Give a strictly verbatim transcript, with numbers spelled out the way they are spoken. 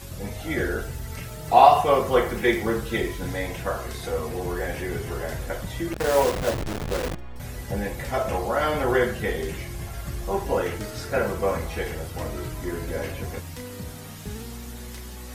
And here, off of like the big rib cage, the main carcass. So what we're going to do is we're going to cut two narrower cuts this way, and then cut around the rib cage. Hopefully, this is kind of a bony chicken. It's one of those beard guy chickens.